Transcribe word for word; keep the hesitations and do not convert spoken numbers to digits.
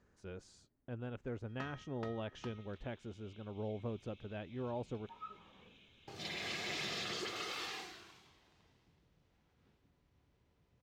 Texas, and then if there's a national election where Texas is going to roll votes up to that, you're also... Re-